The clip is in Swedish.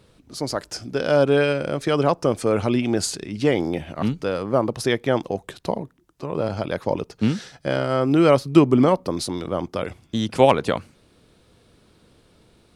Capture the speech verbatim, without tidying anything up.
som sagt, det är en fjäder i hatten för Halimis gäng att mm. vända på steken och ta, ta det härliga kvalet. Mm. Eh, nu är det alltså dubbelmöten som väntar. I kvalet, ja.